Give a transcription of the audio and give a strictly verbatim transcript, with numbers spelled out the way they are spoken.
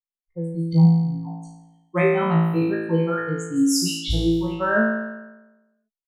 because they don't melt. Right now my favorite flavor is the sweet chili flavor.